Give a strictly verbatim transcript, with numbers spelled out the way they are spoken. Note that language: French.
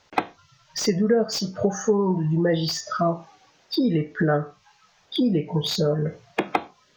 Ces douleurs si profondes du magistrat, qui les plaint ? Qui les console ?